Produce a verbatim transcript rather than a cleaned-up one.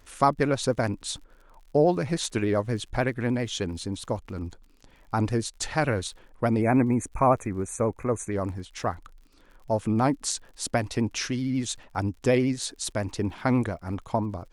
fabulous events, all the history of his peregrinations in Scotland, and his terrors when the enemy's party was so closely on his track, of nights spent in trees and days spent in hunger and combat,